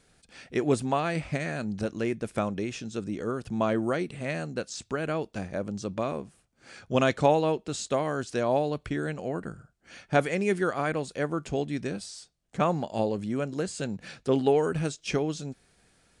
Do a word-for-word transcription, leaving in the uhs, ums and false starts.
It was my hand that laid the foundations of the earth, my right hand that spread out the heavens above. When I call out the stars, they all appear in order. Have any of your idols ever told you this? Come, all of you, and listen. The Lord has chosen